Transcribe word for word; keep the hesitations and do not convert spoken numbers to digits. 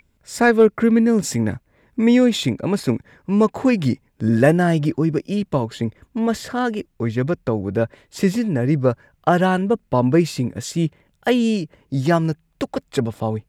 Cyber ꯀ꯭ꯔꯤꯃꯤꯅꯦꯜꯁꯤꯡꯅ ꯃꯤꯑꯣꯏꯁꯤꯡ ꯑꯃꯁꯨꯡ ꯃꯈꯣꯏꯒꯤ ꯂꯅꯥꯏꯒꯤ ꯑꯣꯏꯕ ꯏ-ꯄꯥꯎꯁꯤꯡ ꯃꯁꯥꯒꯤ ꯑꯣꯏꯖꯕ ꯇꯧꯕꯗ ꯁꯤꯖꯤꯟꯅꯔꯤꯕ ꯑꯔꯥꯟꯕ ꯄꯥꯝꯕꯩꯁꯤꯡ ꯑꯁꯤ ꯑꯩ ꯌꯥꯝꯅ ꯇꯨꯀꯠꯆꯕ ꯐꯥꯎꯏ꯫